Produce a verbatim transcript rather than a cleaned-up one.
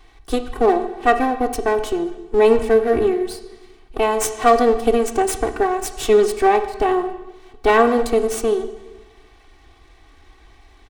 Keep cool, have your wits about you, ring through her ears, as, held in Kitty's desperate grasp, she was dragged down, down into the sea.